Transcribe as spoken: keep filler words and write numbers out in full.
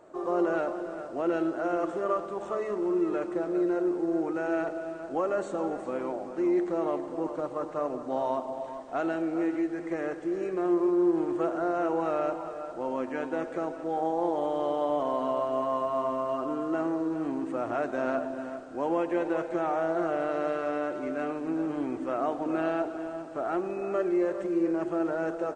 وللآخرة خير لك من الأولى ولسوف يعطيك ربك فترضى ألم يجدك يتيما فآوى ووجدك ضالا فهدى ووجدك عائلا فأغنى فأما اليتيم فلا تقهر